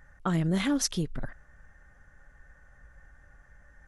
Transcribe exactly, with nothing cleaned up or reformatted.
I am the housekeeper.